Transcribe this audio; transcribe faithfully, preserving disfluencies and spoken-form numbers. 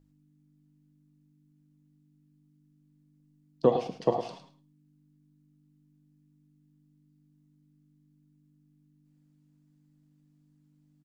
تحفة تحفة.